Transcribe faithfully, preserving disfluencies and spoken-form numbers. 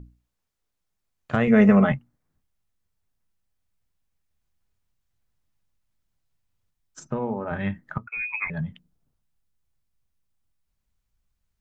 大概でもない。そうだね。革命だね。